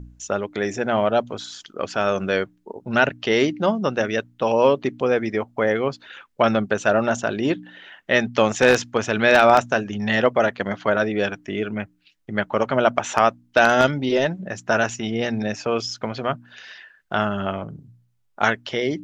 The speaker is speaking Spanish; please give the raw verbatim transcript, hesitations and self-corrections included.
sea, lo que le dicen ahora, pues, o sea, donde un arcade, ¿no? Donde había todo tipo de videojuegos cuando empezaron a salir. Entonces, pues él me daba hasta el dinero para que me fuera a divertirme. Y me acuerdo que me la pasaba tan bien estar así en esos, ¿cómo se llama? Ah, arcade.